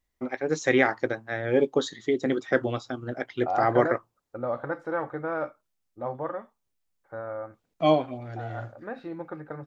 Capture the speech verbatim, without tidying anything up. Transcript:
الأكلات السريعة كده، آه، غير الكشري، في إيه تاني بتحبه مثلا من الأكل بتاع بره؟ اكلات، لو اكلات سريعه وكده، لو بره ف اه اه يعني. آه، ماشي، ممكن نتكلم